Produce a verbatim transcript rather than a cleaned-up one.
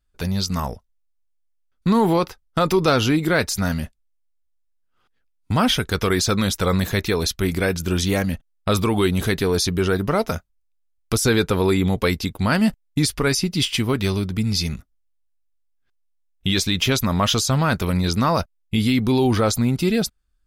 это не знал. Ну вот, а туда же играть с нами. Маша, которой с одной стороны хотелось поиграть с друзьями, а с другой не хотелось обижать брата, посоветовала ему пойти к маме и спросить, из чего делают бензин. Если честно, Маша сама этого не знала, и ей было ужасно интересно,